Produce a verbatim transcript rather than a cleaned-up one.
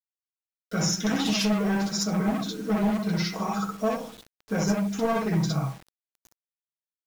Das griechische Neue Testament übernimmt den Sprachgebrauch der Septuaginta.